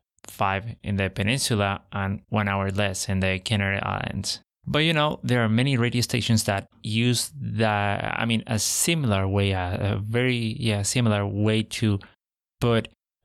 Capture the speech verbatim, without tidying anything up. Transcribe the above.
five in the peninsula, and one hour less in the Canary Islands. But you know, there are many radio stations that use that, I mean, a similar way, a, a very yeah similar way to put